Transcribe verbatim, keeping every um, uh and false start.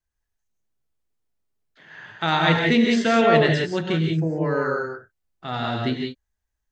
Uh, I think so, and it's looking for uh, the